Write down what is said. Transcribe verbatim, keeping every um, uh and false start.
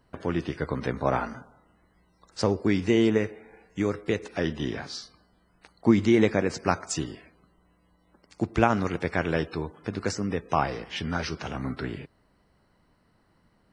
politică contemporană sau cu ideile your pet ideas, cu ideile care îți plac ție, cu planurile pe care le ai tu, pentru că sunt de paie și nu ajută la mântuire.